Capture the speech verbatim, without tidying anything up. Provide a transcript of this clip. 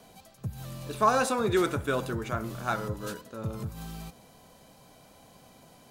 It's probably has something to do with the filter, which I'm having over it. The